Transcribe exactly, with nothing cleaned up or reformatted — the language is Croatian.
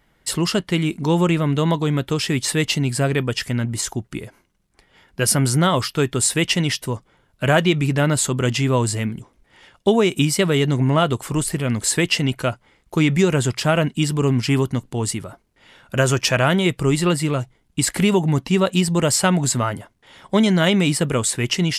Slušatelji, govori vam Domagoj Matošević, svećenik Zagrebačke nadbiskupije. Da sam znao što je to svećeništvo, radije bih danas obrađivao zemlju. Ovo je izjava jednog mladog frustriranog svećenika koji je bio razočaran izborom životnog poziva. Razočaranje je proizlazila iz krivog motiva izbora samog zvanja. On je naime izabrao svećeništvo